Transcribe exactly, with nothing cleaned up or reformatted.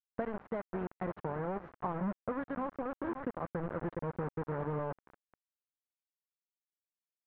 but instead read editorials on original sources, because often original sources are a little